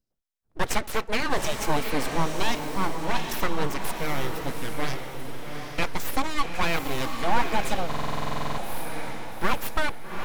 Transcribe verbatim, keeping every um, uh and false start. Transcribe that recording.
But technology choices were made for what someone's experience with the event. At the center of gravity of your digital... Right spot